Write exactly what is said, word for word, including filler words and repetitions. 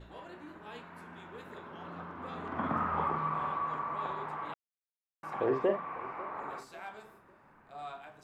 What would it be like to be with him on a boat walking along the road to be Thursday? On the Sabbath, uh, at the